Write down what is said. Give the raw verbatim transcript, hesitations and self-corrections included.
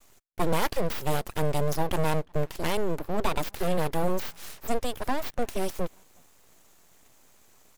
Bemerkenswert an dem sogenannten kleinen Bruder des Kölner Doms sind die größten Kirchen